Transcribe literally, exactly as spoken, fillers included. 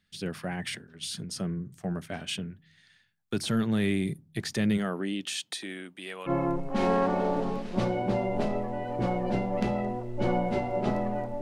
their fractures in some form or fashion, but certainly extending our reach to be able to